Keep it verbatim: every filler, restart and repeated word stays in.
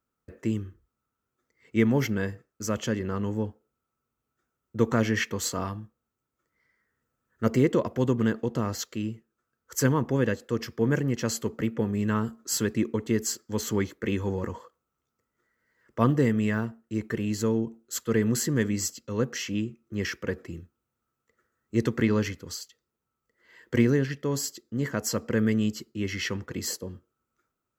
tým. Je možné začať na novo? Dokážeš to sám? Na tieto a podobné otázky chcem vám povedať to, čo pomerne často pripomína Svätý Otec vo svojich príhovoroch. Pandémia je krízou, z ktorej musíme vyjsť lepší než predtým. Je to príležitosť. Príležitosť nechať sa premeniť Ježišom Kristom.